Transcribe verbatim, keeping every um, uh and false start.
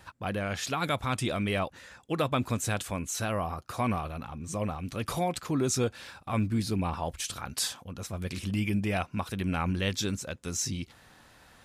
bei der Schlagerparty am Meer und auch beim Konzert von Sarah Connor dann am Sonnabend. Rekordkulisse am Büsumer Hauptstrand. Und das war wirklich legendär, machte dem Namen Legends at the Sea